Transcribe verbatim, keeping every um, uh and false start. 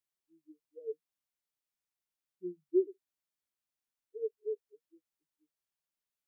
easiest way to do it. It, it, it, it, it, it